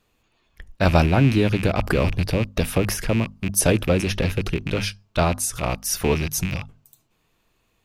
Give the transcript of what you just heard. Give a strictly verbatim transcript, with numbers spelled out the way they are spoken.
Er war langjähriger Abgeordneter der Volkskammer und zeitweise stellvertretender Staatsratsvorsitzender.